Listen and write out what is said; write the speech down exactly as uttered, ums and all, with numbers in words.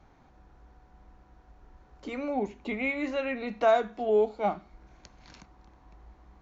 тимур телевизоры летают плохо